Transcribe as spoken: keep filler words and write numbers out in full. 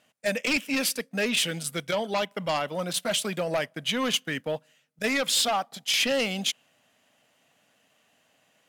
And atheistic nations that don't like the Bible, and especially don't like the Jewish people, they have sought to change